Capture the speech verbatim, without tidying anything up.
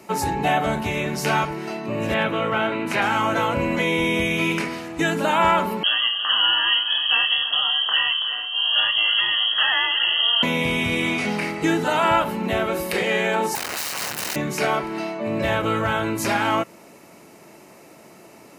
It never gives up, never runs out on me. Your love me. Your love never fails, gives up, never runs out.